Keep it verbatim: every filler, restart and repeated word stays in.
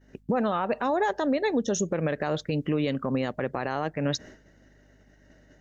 Bueno, a ve- ahora también hay muchos supermercados que incluyen comida preparada, que no es